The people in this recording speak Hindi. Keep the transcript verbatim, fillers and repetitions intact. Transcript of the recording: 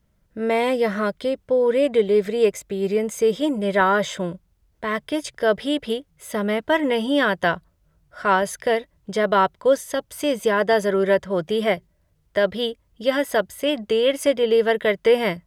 मैं यहाँ के पूरे डिलीवरी एक्सपीरियंस से ही निराश हूँ। पैकेज कभी भी समय पर नहीं आता, खासकर जब आपको सबसे ज़्यादा ज़रूरत होती है, तभी यह सबसे देर से डिलीवर करते हैं।